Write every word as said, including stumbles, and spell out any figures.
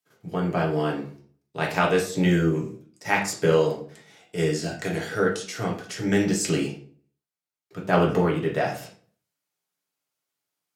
one by one, like how this new tax bill is going to hurt Trump tremendously, but that would bore you to death.